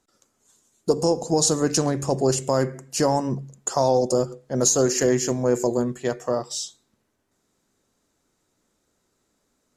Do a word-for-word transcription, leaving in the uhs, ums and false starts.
The book was originally published by John Calder in association with Olympia Press.